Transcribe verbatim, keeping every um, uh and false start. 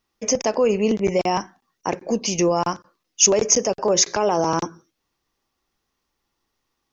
Zuhaitzetako ibilbidea, arkutiroa, zuhaitzetako eskalada...